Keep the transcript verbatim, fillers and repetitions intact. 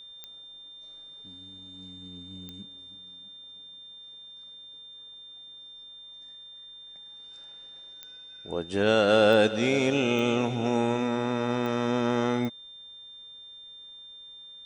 وجادلهم